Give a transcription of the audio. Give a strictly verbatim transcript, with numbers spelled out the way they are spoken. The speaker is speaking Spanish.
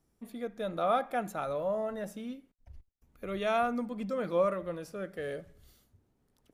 Fíjate, andaba cansadón y así, pero ya ando un poquito mejor con eso de que